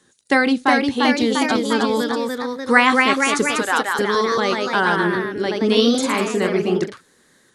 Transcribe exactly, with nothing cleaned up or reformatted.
thirty-five pages of little, little, little graphics to put up, little like, um, like name tags and everything to